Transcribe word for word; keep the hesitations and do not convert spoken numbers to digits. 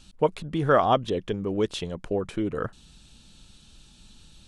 What could be her object in bewitching a poor tutor?